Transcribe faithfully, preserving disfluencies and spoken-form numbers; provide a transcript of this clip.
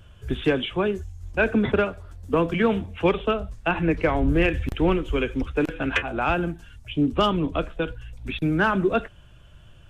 سبيسيال شوي لكن مثلا دونك اليوم فرصه احنا كعمال في تونس ولا في مختلف انحاء العالم باش نتضامنوا اكثر باش نعملوا اكثر